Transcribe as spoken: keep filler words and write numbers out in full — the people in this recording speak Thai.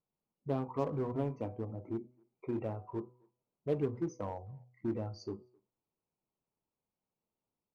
ดาวเคราะห์ดวงแรกจากดวงอาทิตย์คือดาวพุธและดวงที่สองคือดาวศุกร์